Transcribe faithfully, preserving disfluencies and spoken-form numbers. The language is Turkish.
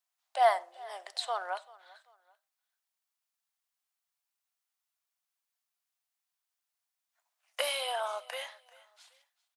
Beğendin, evet, sonra? Ee abi?